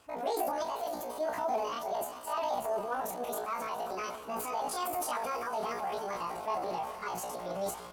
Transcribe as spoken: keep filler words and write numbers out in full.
The reason will make that fifty feel colder than it actually is. Saturday it's a little warm, it's increasing clouds, high fifty-nine. Then Sunday, the chances of shower, not all day down or anything like that. The threat will be there, high of sixty degrees.